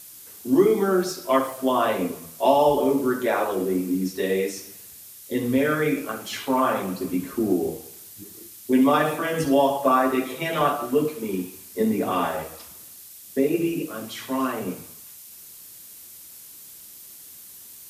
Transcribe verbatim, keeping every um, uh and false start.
Rumors are flying all over Galilee these days. And Mary, I'm trying to be cool. When my friends walk by, they cannot look me in the eye. Baby, I'm trying.